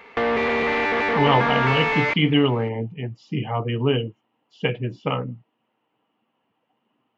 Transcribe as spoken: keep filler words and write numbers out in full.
"Well, I'd like to see their land and see how they live," said his son.